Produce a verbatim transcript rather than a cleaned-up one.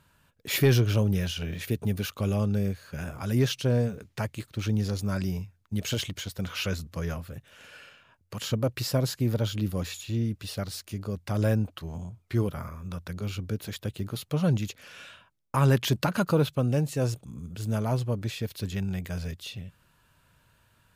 świeżych żołnierzy, świetnie wyszkolonych, ale jeszcze takich, którzy nie zaznali, nie przeszli przez ten chrzest bojowy. Potrzeba pisarskiej wrażliwości i pisarskiego talentu, pióra do tego, żeby coś takiego sporządzić. Ale czy taka korespondencja znalazłaby się w codziennej gazecie?